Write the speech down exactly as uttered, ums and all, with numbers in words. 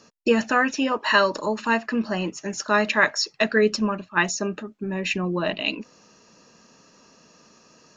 The authority upheld all five complaints, and Skytrax agreed to modify some promotional wording.